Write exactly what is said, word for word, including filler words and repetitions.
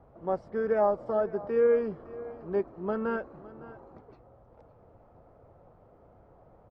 My scooter outside the theory, next minute.